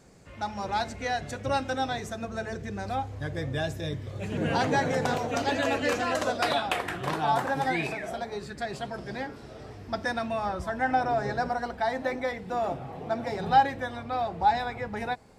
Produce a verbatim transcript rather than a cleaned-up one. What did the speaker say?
ನಮ್ಮ ರಾಜಕೀಯ ಚತುರ ಅಂತಾನೆ ನಾನು ಈ ಸಂದರ್ಭದಲ್ಲಿ ಹೇಳ್ತೀನಿ ನಾನು, ಯಾಕೆ ಜಾಸ್ತಿ ಆಯ್ತು ಹಾಗಾಗಿ ನಾವು ಸಲಹೆ ಇಷ್ಟ ಇಷ್ಟಪಡ್ತೀನಿ. ಮತ್ತು ನಮ್ಮ ಸಣ್ಣಣ್ಣವರು ಎಲೆ ಮರಗಳ ಕಾಯ್ದಂಗೆ ಇದ್ದು ನಮಗೆ ಎಲ್ಲ ರೀತಿಯಲ್ಲೂ ಬಾಹ್ಯವಾಗಿ ಬಹಿರಂಗ